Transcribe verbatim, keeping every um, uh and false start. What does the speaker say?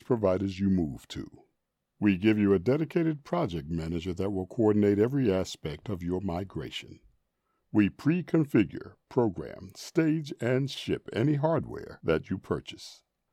providers you move to. We give you a dedicated project manager that will coordinate every aspect of your migration. We pre-configure, program, stage, and ship any hardware that you purchase.